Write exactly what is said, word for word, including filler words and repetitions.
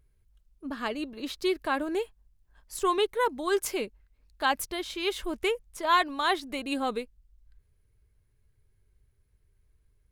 ভারী বৃষ্টির কারণে শ্রমিকরা বলছে কাজটা শেষ হতে চার মাস দেরি হবে।